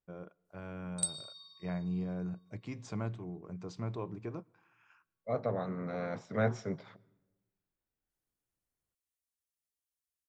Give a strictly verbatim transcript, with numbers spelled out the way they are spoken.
آه يعني آه، أكيد سمعته، أنت سمعته قبل كده؟ اه طبعا، آه، سمعت سنت.